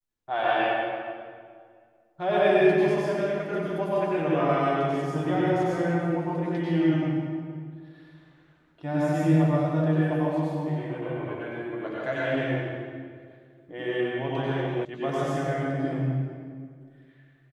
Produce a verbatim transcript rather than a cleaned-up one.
はい。はい、die Social Media Portfolio, die Social Portfolio que hace bastante famoso que bueno, lo ven por la calle, el bote, que básicamente